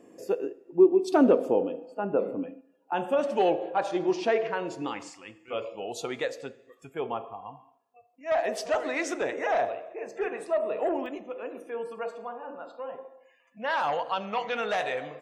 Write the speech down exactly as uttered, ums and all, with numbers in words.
So, we'll stand up for me. Stand up for me. And first of all, actually, we'll shake hands nicely, first of all, so he gets to, to feel my palm. Yeah, it's lovely, isn't it? Yeah, yeah, it's good, it's lovely. Oh, and he, put, and he feels the rest of my hand, that's great. Now, I'm not going to let him